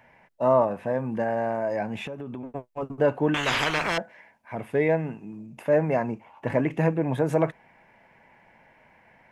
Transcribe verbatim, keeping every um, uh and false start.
اه فاهم ده. يعني الشهد والدموع ده كل حلقة حرفيا، فاهم يعني، تخليك تحب المسلسل.